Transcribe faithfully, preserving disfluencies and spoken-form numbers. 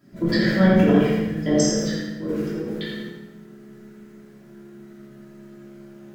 or to find life in the desert or the thought.